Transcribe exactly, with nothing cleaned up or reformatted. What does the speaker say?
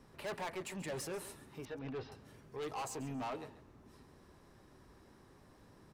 Care package from Joseph. He sent me this really awesome new mug.